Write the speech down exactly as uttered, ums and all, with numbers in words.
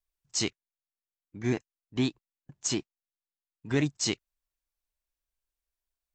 ち、ぐ、り、ち、グリッチ。